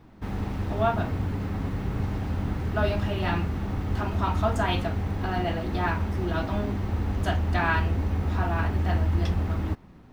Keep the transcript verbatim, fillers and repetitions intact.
เพราะว่าแบบเรายังพยายามทำความเข้าใจกับอะไรหลายๆอย่างคือเราต้องจัดการภาระในแต่ละเดือนของเรา